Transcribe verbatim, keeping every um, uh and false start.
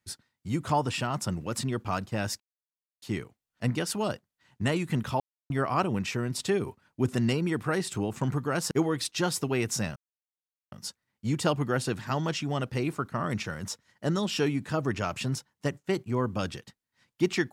You call the shots on what's in your podcast queue. And guess what? Now you can call your auto insurance too with the Name Your Price tool from Progressive. It works just the way it sounds. You tell Progressive how much you want to pay for car insurance, and they'll show you coverage options that fit your budget. Get your